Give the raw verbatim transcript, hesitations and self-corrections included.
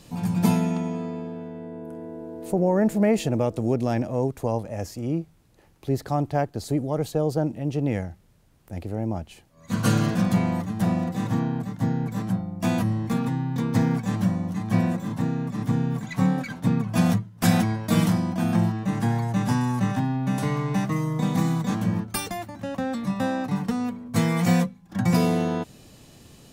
For more information about the Woodline O twelve S E, please contact the Sweetwater Sales Engineer. Thank you very much.